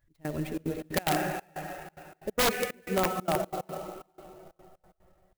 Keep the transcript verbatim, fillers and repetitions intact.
When she was let go, the bracelet was not lost.